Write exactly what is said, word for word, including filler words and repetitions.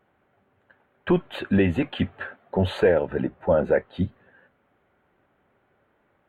Toutes les équipes conservent les points acquis.